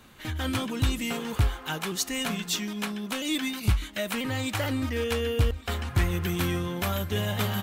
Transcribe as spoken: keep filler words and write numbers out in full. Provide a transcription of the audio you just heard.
I no believe you, I go stay with you, baby, every night and day. Baby, you are there.